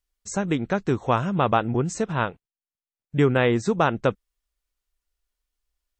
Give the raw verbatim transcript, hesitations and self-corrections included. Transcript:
Xác định các từ khóa mà bạn muốn xếp hạng. Điều này giúp bạn tập